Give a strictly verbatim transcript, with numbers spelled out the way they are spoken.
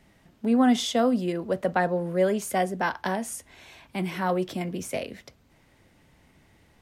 We want to show you what the Bible really says about us and how we can be saved.